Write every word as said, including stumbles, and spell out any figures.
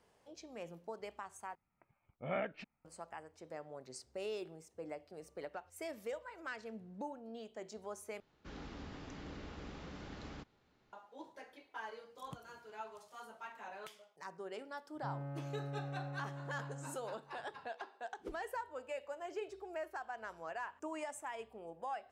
gente mesmo poder passar... Na sua casa tiver um monte de espelho, um espelho aqui, um espelho aqui, você vê uma imagem bonita de você. A puta que pariu, toda natural, gostosa pra caramba. Adorei o natural. Arrasou. Mas sabe por quê? Quando a gente começava a namorar, tu ia sair com o boy,